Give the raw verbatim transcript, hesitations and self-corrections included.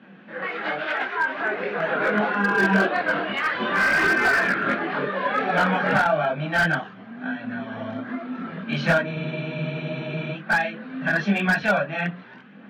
南北さんはみんなの、あの、一緒にいっぱい楽しみましょうね。